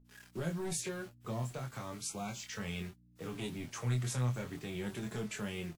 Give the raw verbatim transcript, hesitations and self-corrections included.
red rooster golf dot com slash train. It'll give you twenty percent off everything. You enter the code TRAIN,